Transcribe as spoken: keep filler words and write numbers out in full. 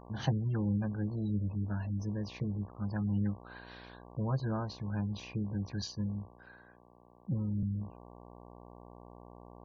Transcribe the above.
很有那个意义的地方，很值得去的地方好像没有。我主要喜欢去的就是，嗯，